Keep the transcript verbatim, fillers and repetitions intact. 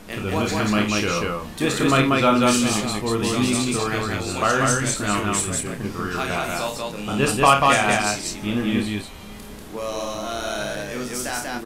for the Mister Mike Show. Mister Mike was on a mission to explore the unique stories and inspiring personalities from their career paths. On this podcast, he interviews. Well, uh, it was a staff.